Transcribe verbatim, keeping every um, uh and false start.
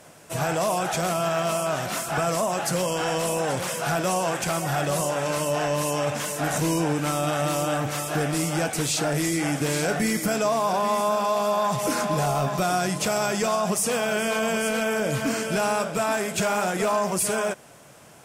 هلاکم برا تو، هلاکم هلاک میخونم به نیت شهید بی پناه. لبیک یا حسین، لبیک یا حسین.